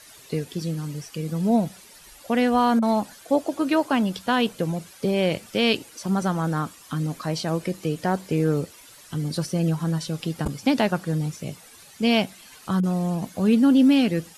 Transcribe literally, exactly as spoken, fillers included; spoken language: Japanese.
という記事なんですけれども、これはあの広告業界に行きたいって思って、で、様々なあの会社を受けていたっていうあの女性にお話を聞いたんですね、大学よねん生。で、あの、お祈りメールっ